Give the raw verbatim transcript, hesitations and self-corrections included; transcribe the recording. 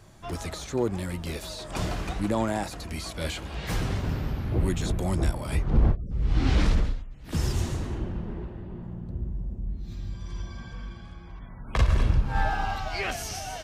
with extraordinary gifts. We don't ask to be special. We're just born that way.